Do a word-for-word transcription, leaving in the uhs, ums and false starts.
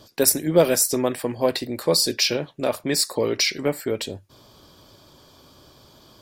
dessen Überreste man vom heutigen Košice nach Miskolc überführte.